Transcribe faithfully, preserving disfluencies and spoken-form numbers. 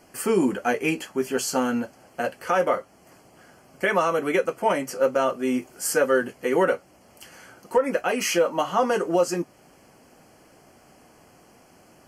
food I ate with your son at Khaybar. Okay, Muhammad, we get the point about the severed aorta. According to Aisha, Muhammad was in